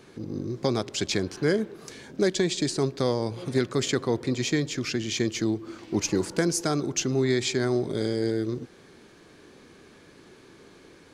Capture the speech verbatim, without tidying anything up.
ponadprzeciętny. Najczęściej są to wielkości około pięćdziesięciu do sześćdziesięciu uczniów. Ten stan utrzymuje się